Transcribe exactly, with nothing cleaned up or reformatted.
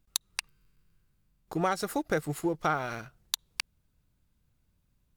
Kumasefo pɛ fufuo paa.